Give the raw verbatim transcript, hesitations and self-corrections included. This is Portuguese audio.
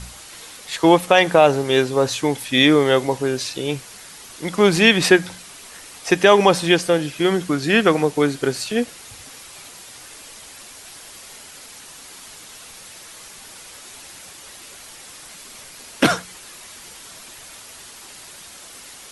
Acho que eu vou ficar em casa mesmo, vou assistir um filme, alguma coisa assim. Inclusive, você você tem alguma sugestão de filme, inclusive, alguma coisa pra assistir?